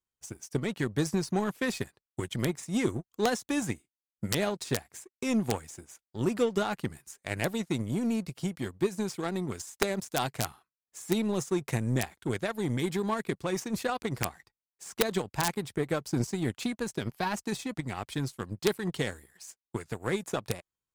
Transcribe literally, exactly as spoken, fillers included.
to make your business more efficient, which makes you less busy. Mail checks, invoices, legal documents, and everything you need to keep your business running with Stamps dot com. Seamlessly connect with every major marketplace and shopping cart. Schedule package pickups and see your cheapest and fastest shipping options from different carriers with rates up to